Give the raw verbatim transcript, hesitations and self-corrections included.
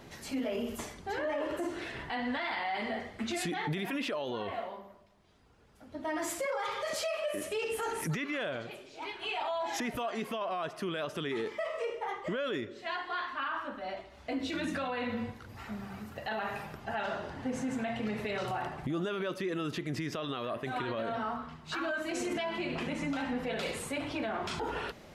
Too late. Too late. And then, do you so remember? Did you finish it all though? But then I still ate the chicken Caesar. Did you? She didn't eat it all. So you thought, you thought, oh, it's too late, I'll still eat it? Yeah. Really? She had like half of it, and she was going, like, oh, this is making me feel like... You'll never be able to eat another chicken Caesar salad now without thinking no, about no. it. She goes, this is making, this is making me feel a bit sick, you know.